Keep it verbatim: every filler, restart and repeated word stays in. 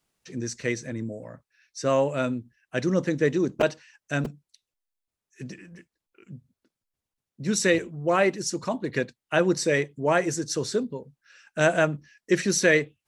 in this case anymore. So um, I do not think they do it. But um, you say why it is so complicated. I would say, why is it so simple? Uh, um, if you say